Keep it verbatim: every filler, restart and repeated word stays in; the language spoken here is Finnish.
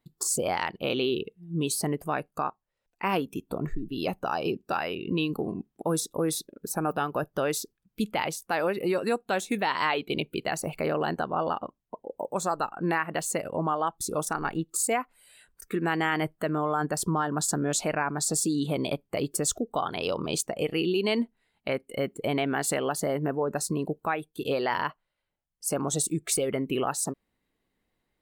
itseään. Eli missä nyt vaikka äitit on hyviä tai, tai niin kuin olisi, olisi, sanotaanko, että olisi, pitäisi, tai olisi, jotta olisi hyvä äiti, niin pitäisi ehkä jollain tavalla osata nähdä se oma lapsi osana itseä. Kyllä mä näen, että me ollaan tässä maailmassa myös heräämässä siihen, että itse asiassa kukaan ei ole meistä erillinen. Että et enemmän sellaiseen, että me voitaisiin niinku kaikki elää semmoisessa ykseyden tilassa.